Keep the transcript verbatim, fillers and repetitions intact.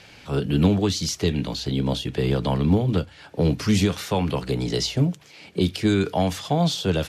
De nombreux systèmes d'enseignement supérieur dans le monde ont plusieurs formes d'organisation et que, en France, la